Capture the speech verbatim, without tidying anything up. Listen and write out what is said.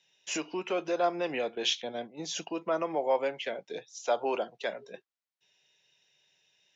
سکوت و دلم نمیاد بشکنم. این سکوت منو مقاوم کرده، صبورم کرده.